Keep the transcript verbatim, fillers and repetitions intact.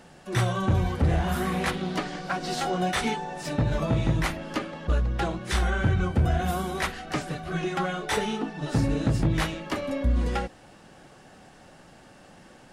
I just wanna get to know you, but don't turn around, cause that pretty round thing looks good to me.